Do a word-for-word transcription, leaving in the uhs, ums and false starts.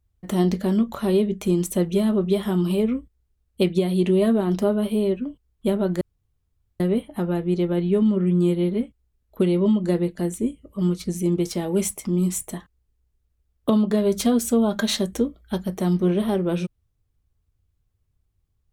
batandika n'okuhayo ebitiinisa byabo by'aha muheru ebyahirwe y'abantu abaheeru y'abagabe ababaire bari omu runyerere kureeba omugabekazi omu kizimbe kya Westminster. Omugabe Charles owa kashatu akatamburira aha rubaju